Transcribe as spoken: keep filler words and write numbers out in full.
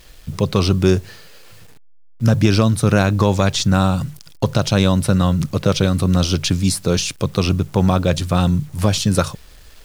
po to, żeby na bieżąco reagować na otaczające, no, otaczającą nas rzeczywistość, po to, żeby pomagać wam właśnie zachować